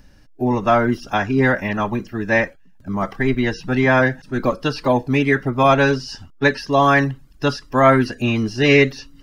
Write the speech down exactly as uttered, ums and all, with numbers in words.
All of those are here, and I went through that in my previous video. We've got Disc Golf Media Providers, Flexline, Disc Bros N Z,